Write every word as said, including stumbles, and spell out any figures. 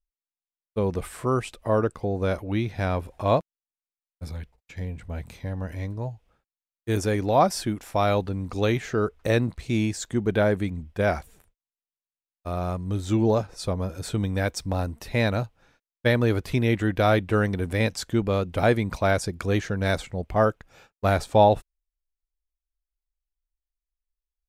So the first article that we have up, as I change my camera angle, is a lawsuit filed in Glacier N P Scuba Diving Death. Uh, Missoula, so I'm assuming that's Montana. Family of a teenager who died during an advanced scuba diving class at Glacier National Park last fall